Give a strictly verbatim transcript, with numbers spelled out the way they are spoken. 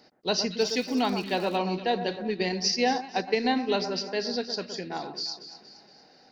La situació econòmica de la unitat de convivència atenen les despeses excepcionals.